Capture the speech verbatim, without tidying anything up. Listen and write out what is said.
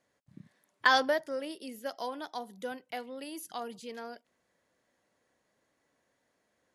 Albert Lee is the owner of Don Everly's Original.